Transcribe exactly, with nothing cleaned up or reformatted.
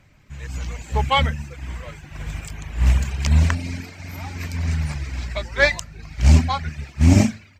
Копами. Копами.